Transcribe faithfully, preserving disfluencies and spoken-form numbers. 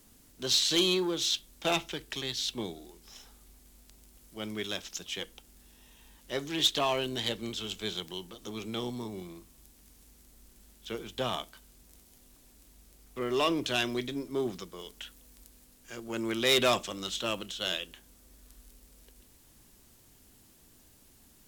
The sea was perfectly smooth when we left the ship. Every star in the heavens was visible, but there was no moon. So it was dark. For a long time we didn't move the boat. Uh, when we laid off on the starboard side,